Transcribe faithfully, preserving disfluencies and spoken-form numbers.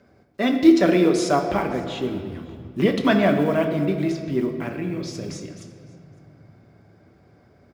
En tich ariyo sa apar gachiel odhiambo. Liet manie alwora en digris piero ariyo Celsius.